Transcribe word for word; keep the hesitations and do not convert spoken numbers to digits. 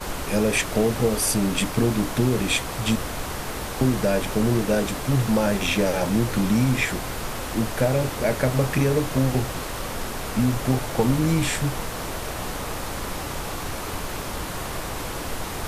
elas compram assim de produtores de unidade, comunidade, por mais gerar muito lixo, o cara acaba criando porco. E o porco come lixo.